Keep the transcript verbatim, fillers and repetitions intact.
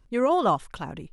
You're all off, Cloudy.